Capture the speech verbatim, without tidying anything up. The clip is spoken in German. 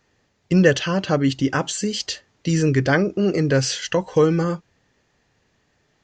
In der Tat habe ich die Absicht, diesen Gedanken in das Stockholmer